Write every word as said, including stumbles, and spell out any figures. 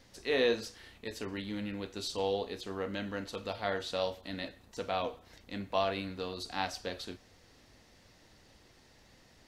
is it's a reunion with the soul, it's a remembrance of the higher self, and it's about embodying those aspects of